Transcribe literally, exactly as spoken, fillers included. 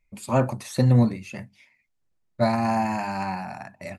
كنت صغير، كنت في سن مدهش يعني. ف